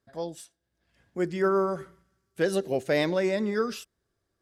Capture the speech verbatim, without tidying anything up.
with your physical family and your